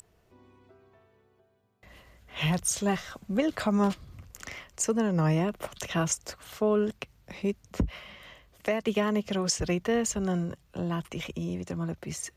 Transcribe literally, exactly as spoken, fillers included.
Herzlich willkommen zu einer neuen Podcast-Folge. Heute werde ich gar nicht gross reden, sondern lade dich ein, wieder mal etwas